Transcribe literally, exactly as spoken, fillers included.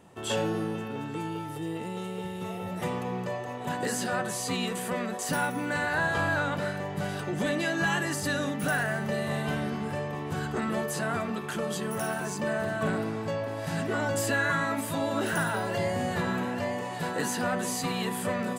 It's hard to see it from the top now, when your light is still blinding. No time to close your eyes now, no time for hiding. It's hard to see it from the